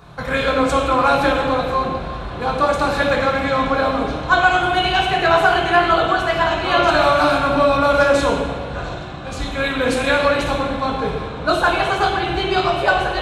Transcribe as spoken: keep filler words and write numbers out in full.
Ha creído en nosotros, gracias de corazón. Y a toda esta gente que ha venido a apoyarnos. Álvaro, no me digas que te vas a retirar, no lo puedes dejar aquí. No, Álvaro. No, no puedo hablar de eso. Es increíble, sería egoísta por mi parte. Lo sabías hasta el principio, confiabas en